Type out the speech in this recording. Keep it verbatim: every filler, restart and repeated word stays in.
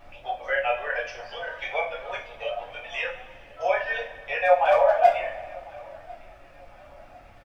O governador Ratinho Júnior, que gosta muito do automobilismo, hoje ele é o maior